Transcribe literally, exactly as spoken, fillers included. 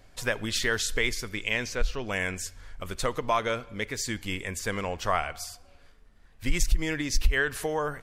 so that we share space of the ancestral lands of the Tocobaga, Miccosukee, and Seminole tribes. These communities cared for